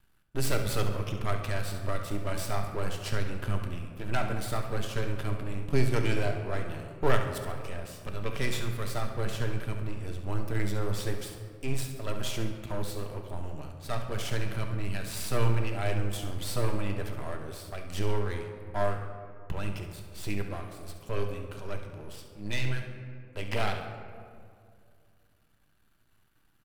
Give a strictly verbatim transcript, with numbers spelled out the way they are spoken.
This episode of Okie Podcast is brought to you by Southwest Trading Company. If you've not been to Southwest Trading Company, please go do that right now. We're on this podcast. But the location for Southwest Trading Company is one three zero six East eleventh Street, Tulsa, Oklahoma. Southwest Trading Company has so many items from so many different artists, like jewelry, art, blankets, cedar boxes, clothing, collectibles. You name it, they got it.